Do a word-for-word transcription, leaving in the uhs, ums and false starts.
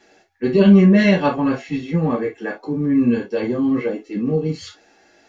Le dernier maire avant la fusion avec la commune d'Hayange a été Maurice Roux.